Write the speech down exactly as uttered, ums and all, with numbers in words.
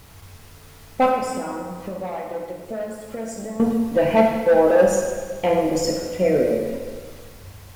Pakistan provided the first president, the headquarters, and the secretariat.